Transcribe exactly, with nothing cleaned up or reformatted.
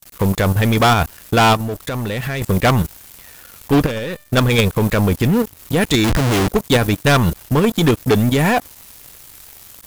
không trăm hai mươi ba là một trăm lẻ hai phần trăm. Cụ thể, năm hai không một chín, giá trị thương hiệu quốc gia Việt Nam mới chỉ được định giá